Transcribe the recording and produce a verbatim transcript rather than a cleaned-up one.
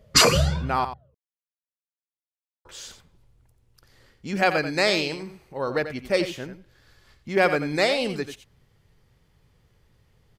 Now, you have a name or a reputation. You have a name that you